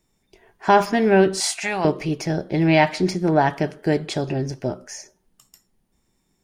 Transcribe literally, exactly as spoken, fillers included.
Hoffman wrote "Struwwelpeter" in reaction to the lack of good children's books.